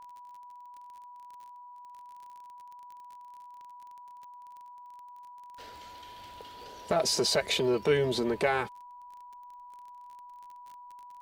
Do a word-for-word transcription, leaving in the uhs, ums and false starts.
That's the section of the booms and the gaff.